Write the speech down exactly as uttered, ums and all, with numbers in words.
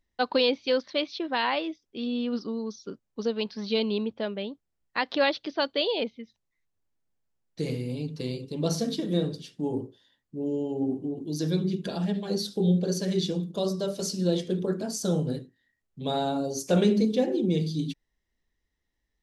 Eu conhecia os festivais e os, os, os eventos de anime também. Aqui eu acho que só tem esses. Tem, tem, tem bastante evento. Tipo, o, o- os eventos de carro é mais comum para essa região por causa da facilidade para importação, né? Mas também tem de anime aqui.